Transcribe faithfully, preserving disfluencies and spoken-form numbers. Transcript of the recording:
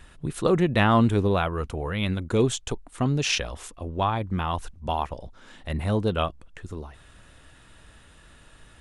We floated down to the laboratory, and the ghost took from the shelf a wide-mouthed bottle and held it up to the light.